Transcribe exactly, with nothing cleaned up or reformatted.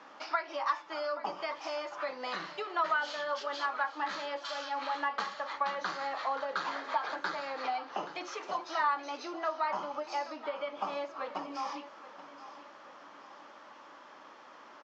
Right here, I still get that hairspray, man. You know I love when I rock my hairspray and when I got the fresh red, all the dudes got the stare, man. The chicks so fly, man. You know I do it every day. That hairspray, you know we.